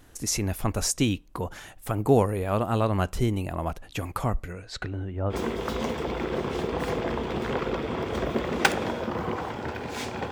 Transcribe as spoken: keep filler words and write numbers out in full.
sina Fantastik och Fangoria och alla de här tidningarna om att John Carpenter skulle nu göra.